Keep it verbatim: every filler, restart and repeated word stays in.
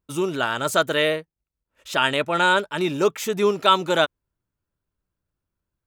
अजून ल्हान आसात रे? शाणेपणान आनी लक्ष दिवन काम करात.